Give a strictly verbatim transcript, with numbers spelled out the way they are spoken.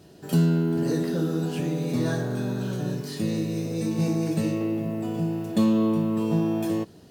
Because reality